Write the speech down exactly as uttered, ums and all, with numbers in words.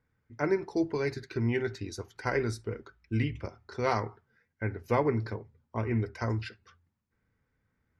Unincorporated communities of Taylorsburg, Leeper, Crown, and Vowinckel are in the township.